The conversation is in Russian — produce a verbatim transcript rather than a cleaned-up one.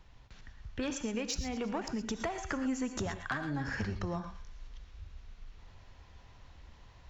Песня «Вечная любовь» на китайском языке. Анна Хрипло.